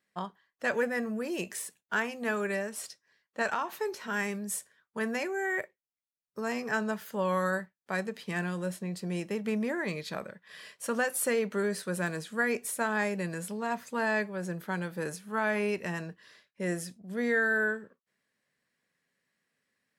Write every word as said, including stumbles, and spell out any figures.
that within weeks, I noticed that oftentimes when they were laying on the floor by the piano listening to me, they'd be mirroring each other. So let's say Bruce was on his right side and his left leg was in front of his right and his rear